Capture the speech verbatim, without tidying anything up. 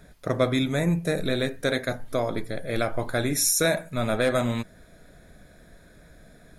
Probabilmente le lettere cattoliche e l'Apocalisse non avevano un